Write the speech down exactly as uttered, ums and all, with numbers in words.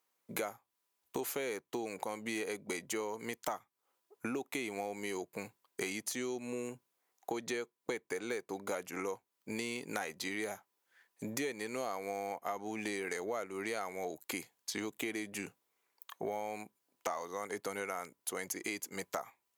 ga tó fẹ́ẹ̀ tó nǹkan bí ẹgbẹ̀jọ mítà lókè ìwọ̀n omi òkun, èyí tí ó mú kó jẹ́ pẹ̀tẹ́lẹ̀ tó ga jùlọ ní Nàìjíríà. Díẹ̀ nínú àwọn abúlé rẹ̀ wà lórí àwọn òkè tí ó kéré jù one thousand eight hundred twenty-eight mítà.